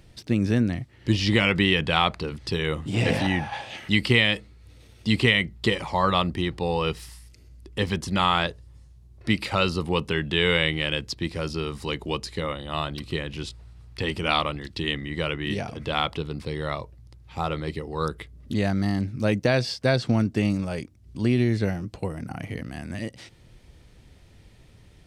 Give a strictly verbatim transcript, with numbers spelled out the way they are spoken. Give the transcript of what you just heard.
things in there. But you got to be adaptive too. Yeah. If you you can't you can't get hard on people if if it's not because of what they're doing and it's because of like what's going on. You can't just take it out on your team. You got to be yeah. adaptive and figure out how to make it work. Yeah, man. Like that's that's one thing. Like leaders are important out here, man. It,